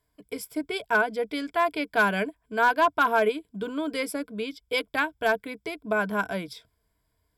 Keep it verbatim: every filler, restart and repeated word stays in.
स्थिति आ जटिलता के कारण नागा पहाड़ी दुनू देशक बीच एकटा प्राकृतिक बाधा अछि।